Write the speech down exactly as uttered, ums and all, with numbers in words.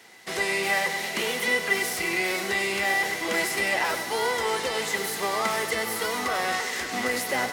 И депрессивные мысли о будущем сводят с ума. Мы с тобой